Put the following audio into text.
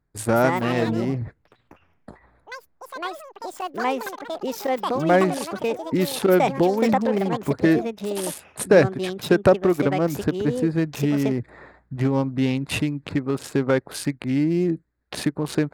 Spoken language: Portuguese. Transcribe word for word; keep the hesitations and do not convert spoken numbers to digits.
Já, né, ali. Mas isso é bom, mas isso é bom mas e ruim, porque isso é certo, bom e tá ruim, porque de, certo, de um tipo, você está programando, você, você precisa de, você... de um ambiente em que você vai conseguir se concentrar